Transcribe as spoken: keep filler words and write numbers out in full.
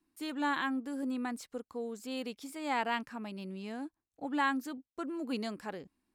जेब्ला आं दोहोनि मानसिफोरखौ जेरैखिजाया रां खामायनाय नुयो, अब्ला आं जोबोद मुगैनो ओंखारो।